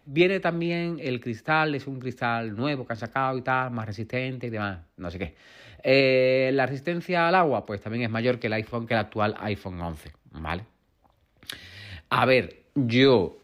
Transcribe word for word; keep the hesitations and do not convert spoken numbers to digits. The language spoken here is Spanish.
Viene también el cristal, es un cristal nuevo que han sacado y tal, más resistente y demás, no sé qué. Eh, la resistencia al agua, pues también es mayor que el iPhone, que el actual iPhone once, ¿vale? A ver, yo